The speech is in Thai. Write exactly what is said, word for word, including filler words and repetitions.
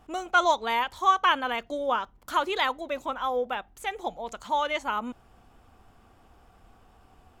มึงตลกแล้วท่อตันอะไรกูอ่ะคราวที่แล้วกูเป็นคนเอาแบบเส้นผมออกจากท่อด้วยซ้ำ